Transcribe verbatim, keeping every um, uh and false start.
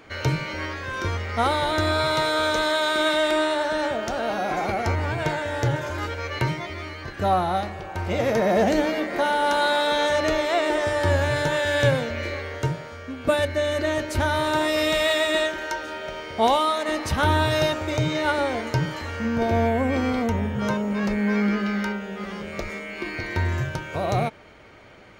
बदर छाए और छाए पिया मोह